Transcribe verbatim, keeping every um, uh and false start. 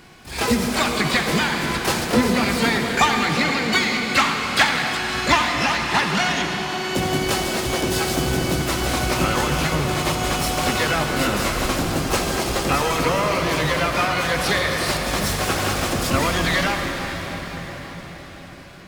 You've got to get mad. You've got to say, I'm a human being. God damn it. My life has name. I want you to get up now. I want all of you to get up out of your chairs. I want you to get up.